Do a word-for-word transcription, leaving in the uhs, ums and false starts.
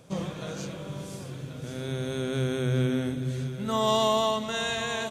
نام